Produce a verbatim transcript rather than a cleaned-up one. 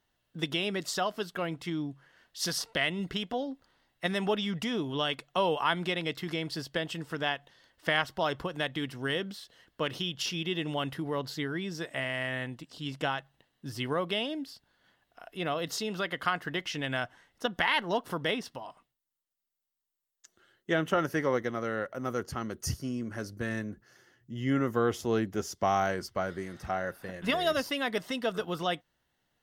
the game itself is going to suspend people. And then what do you do? Like, oh, I'm getting a two-game suspension for that fastball I put in that dude's ribs, but he cheated and won two World Series, and he's got zero games? Uh, you know, it seems like a contradiction, and a it's a bad look for baseball. Yeah, I'm trying to think of like another another time a team has been universally despised by the entire fan base. The only other thing I could think of that was like